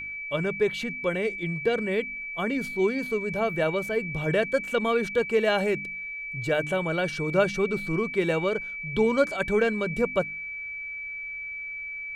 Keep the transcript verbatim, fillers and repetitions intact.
अनपेक्षितपणे इंटरनेट आणि सोयीसुविधा व्यावसायिक भाड्यातच समाविष्ट केल्या आहेत, ज्याचा मला शोधाशोध सुरू केल्यावर दोनच आठवड्यांमध्ये पत्ता